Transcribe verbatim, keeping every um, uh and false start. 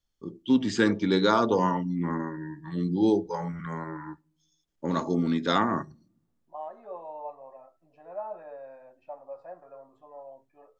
tu ti senti legato a un, a un luogo, a una, a una comunità? Ma io allora, in generale, diciamo da sempre, da quando sono più,